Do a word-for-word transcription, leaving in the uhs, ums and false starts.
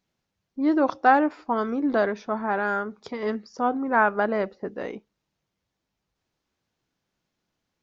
یه دختر فامیل داره شوهرم که امسال میره اول ابتدایی.